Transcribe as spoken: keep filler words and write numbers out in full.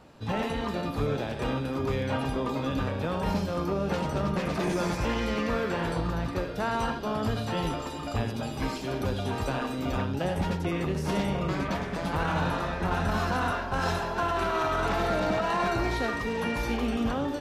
Hand and foot, I don't know where I'm going, I don't know what I'm coming to. I'm spinning around like a top on a string. As my future rushes by me, I'm left here to sing. Ah, ah, ah, ah, ah, ah. Oh, I wish I could have seen all the